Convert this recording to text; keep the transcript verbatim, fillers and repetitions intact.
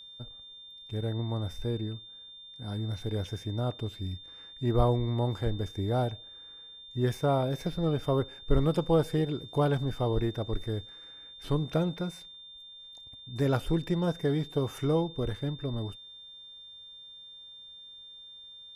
que era en un monasterio. Hay una serie de asesinatos y, y va un monje a investigar. Y esa, esa es una de mis favoritas. Pero no te puedo decir cuál es mi favorita porque son tantas. De las últimas que he visto, Flow, por ejemplo, me gustó.